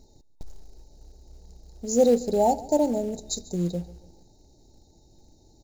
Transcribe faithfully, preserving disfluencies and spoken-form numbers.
Взрыв реактора номер четыре.